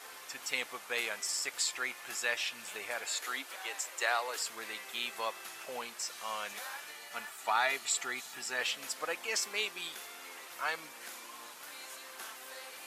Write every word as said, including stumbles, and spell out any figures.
to Tampa Bay on six straight possessions. They had a streak against Dallas where they gave up points on on five straight possessions. But I guess maybe I'm